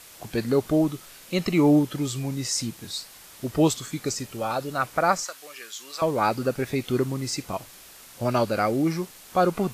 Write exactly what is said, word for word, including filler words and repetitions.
com Pedro Leopoldo, entre outros municípios. O posto fica situado na Praça Bom Jesus, ao lado da Prefeitura Municipal. Ronaldo Araújo, para o Por